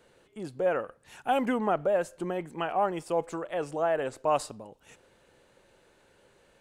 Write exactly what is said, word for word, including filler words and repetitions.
is better. I'm doing my best to make my Arnie software as light as possible.